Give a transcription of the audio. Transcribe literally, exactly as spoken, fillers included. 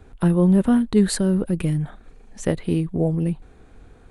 "I will never do so again," said he warmly.